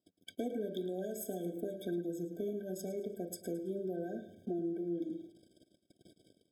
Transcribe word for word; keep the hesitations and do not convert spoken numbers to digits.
Edward Lowassa alikuwa kiongozi pendwa zaidi katika jimbo la Monduli.